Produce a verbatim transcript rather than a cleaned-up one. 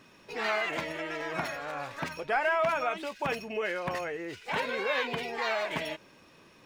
Otara wa so pon ju mo yo eh.